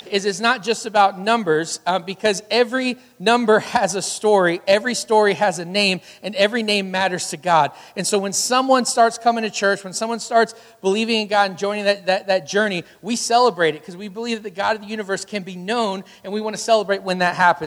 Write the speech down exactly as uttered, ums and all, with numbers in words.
is it's not just about numbers, uh, because every number has a story, every story has a name, and every name matters to God. And so when someone starts coming to church, when someone starts believing in God and joining that, that, that journey, we celebrate it because we believe that the God of the universe can be known, and we want to celebrate when that happens.